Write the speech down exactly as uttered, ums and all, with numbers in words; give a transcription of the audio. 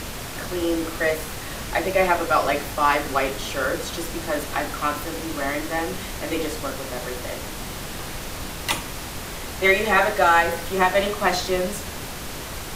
clean, crisp. I think I have about like five white shirts just because I'm constantly wearing them and they just work with everything. There you have it, guys. If you have any questions,